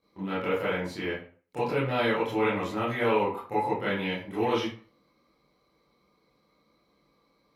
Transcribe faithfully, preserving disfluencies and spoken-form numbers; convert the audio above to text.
preferencie. Potrebná je otvorenosť na dialóg, pochopenie, dôležité